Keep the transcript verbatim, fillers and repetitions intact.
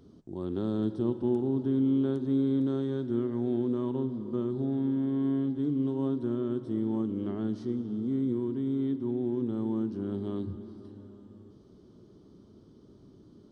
ولا تطرد الذين يدعون ربهم بالغداة والعشي يريدون وجهه